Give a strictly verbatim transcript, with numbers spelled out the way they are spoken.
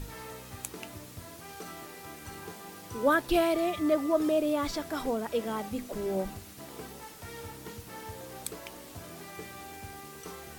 Wa kere neguo mĩĩrĩ ya Shakahola ĩgathikwo.